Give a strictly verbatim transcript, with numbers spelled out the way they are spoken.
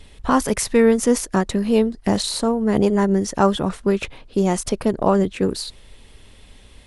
Past experiences are to him as so many lemons out of which he has taken all the juice.